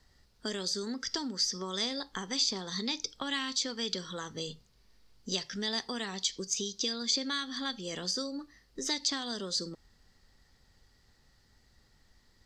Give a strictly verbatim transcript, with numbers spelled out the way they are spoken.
Rozum k tomu svolil a vešel hned Oráčovi do hlavy. Jakmile Oráč ucítil, že má v hlavě rozum, začal rozumovat.